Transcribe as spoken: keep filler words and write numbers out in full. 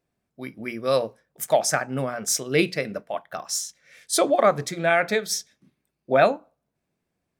We, we will, of course, add nuance later in the podcast. So what are the two narratives? Well,